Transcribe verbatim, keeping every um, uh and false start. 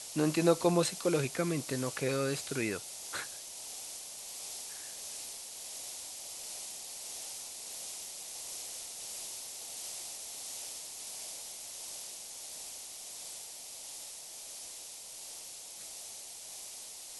No entiendo cómo psicológicamente no quedó destruido.